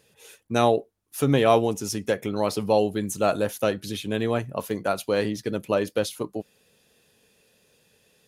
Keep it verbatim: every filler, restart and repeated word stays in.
Now, for me, I want to see Declan Rice evolve into that left eight position anyway. I think that's where he's going to play his best football.